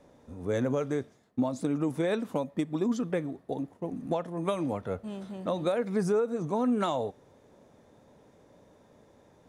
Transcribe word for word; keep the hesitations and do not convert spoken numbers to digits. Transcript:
Whenever the monsoon used to fail, from people used to take water from groundwater. Mm-hmm. Now Ghat Reserve is gone now.